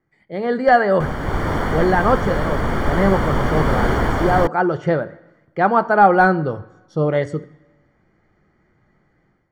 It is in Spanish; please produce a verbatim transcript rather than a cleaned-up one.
En el día de hoy, o en la noche de hoy, tenemos con nosotros al licenciado Carlos Chévere, que vamos a estar hablando sobre su